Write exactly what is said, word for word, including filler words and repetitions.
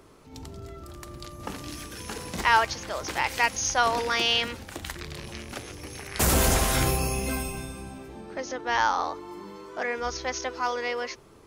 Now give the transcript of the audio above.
Oh, it just goes back. That's so lame. Chrisabel. What are the most festive holiday wish